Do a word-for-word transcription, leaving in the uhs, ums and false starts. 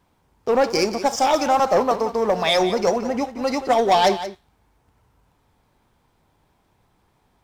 Tôi nói chuyện tôi khách sáo với nó, nó tưởng là tôi tôi là mèo, nó dụ nó vuốt nó vuốt râu hoài.